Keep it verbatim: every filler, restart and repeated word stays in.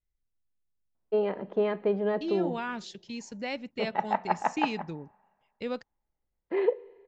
Quem, quem atende não é E eu tu. acho que isso deve ter acontecido. Eu